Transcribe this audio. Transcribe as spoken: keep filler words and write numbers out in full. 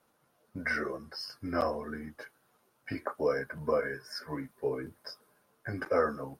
Jones now lead Piquet by three points and Arnoux